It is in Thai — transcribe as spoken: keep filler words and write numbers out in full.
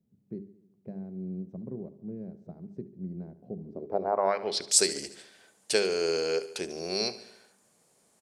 ปิดการสำรวจเมื่อสามสิบมีนาคมสองพันห้าร้อยหกสิบสี่เจอถึง